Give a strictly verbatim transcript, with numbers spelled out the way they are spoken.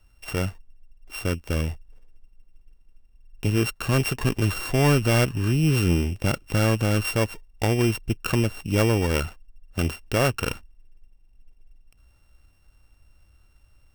Sir, said they, it is consequently for that reason that thou thyself always becometh yellower and darker.